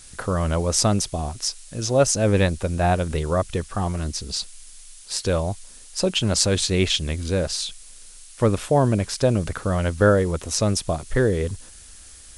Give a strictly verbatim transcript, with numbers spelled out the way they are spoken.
corona with sunspots is less evident than that of the eruptive prominences. Still, such an association exists, for the form and extent of the corona vary with the sunspot period,